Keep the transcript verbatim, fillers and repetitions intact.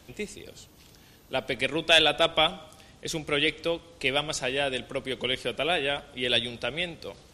alimenticios. La Pequerruta en la Tapa es un proyecto que va más allá del propio Colegio Atalaya y el Ayuntamiento.